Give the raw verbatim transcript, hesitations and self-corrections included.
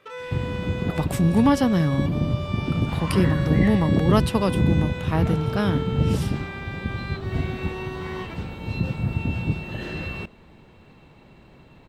막 궁금하잖아요. 거기에 막 너무 막 몰아쳐가지고 막 봐야 되니까.